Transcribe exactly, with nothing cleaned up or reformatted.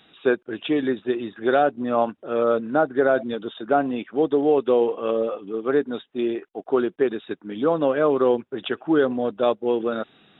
se pričeli z izgradnjo, nadgradnjo dosedanjih vodovodov v vrednosti okoli petdeset milijonov evrov. Pričakujemo, da bo v